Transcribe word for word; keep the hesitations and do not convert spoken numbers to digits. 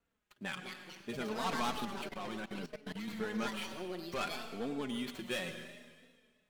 Now, this has a lot of options which you're probably not going to use very much, but the one we're going to use today